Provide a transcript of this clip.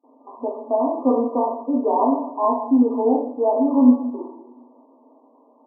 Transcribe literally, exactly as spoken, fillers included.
cette fin comme étant égale à Achille et à Hiromitsu.